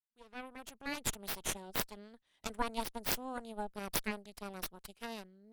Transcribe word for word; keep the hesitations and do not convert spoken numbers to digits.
"We are very much obliged to Mister Charleston, and when he has been sworn he will go upstairs and tell us what he can."